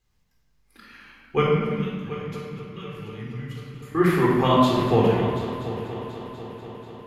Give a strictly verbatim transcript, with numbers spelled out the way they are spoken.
When peripheral parts of the body